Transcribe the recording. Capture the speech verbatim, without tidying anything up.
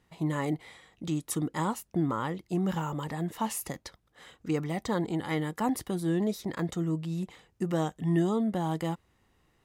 hinein, die zum ersten Mal im Ramadan fastet. Wir blättern in einer ganz persönlichen Anthologie über Nürnberger